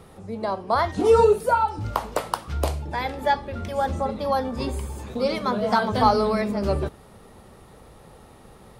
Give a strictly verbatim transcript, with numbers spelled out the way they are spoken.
Binaman. Newsum! Time's up, fifty-one forty-one G's. Dili man kita mga followers na gabi.